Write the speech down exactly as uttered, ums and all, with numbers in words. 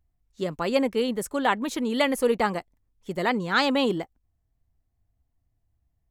என் பையனுக்கு இந்த ஸ்கூல்ல அட்மிஷன் இல்லன்னு சொல்லிட்டாங்க. இதெல்லாம் நியாயமே இல்ல.